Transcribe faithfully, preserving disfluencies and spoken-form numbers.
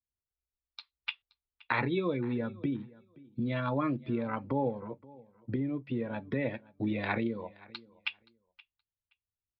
aryo i wi abic nyawang pyeraboro bino pyera dek wiye aryo.